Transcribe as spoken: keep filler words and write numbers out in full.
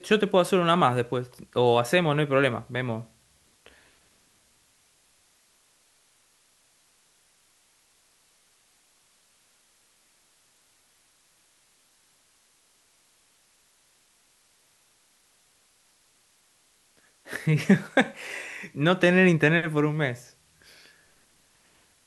yo te puedo hacer una más después. O hacemos, no hay problema. Vemos. No tener internet por un mes.